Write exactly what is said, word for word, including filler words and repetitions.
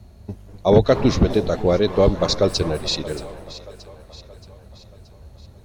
Abokatuz betetako aretoan bazkaltzen ari zirela.